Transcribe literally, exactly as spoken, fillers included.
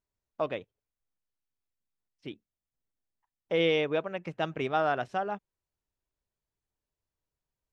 Ok, sí. Eh, voy a poner que está en privada la sala.